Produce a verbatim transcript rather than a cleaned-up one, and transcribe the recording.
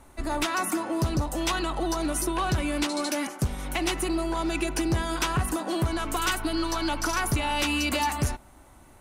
Garage, my own, my own, I own a soul, and you know that. Anything me want me get in and ask, my own a boss, me know no cost, yeah, I eat that.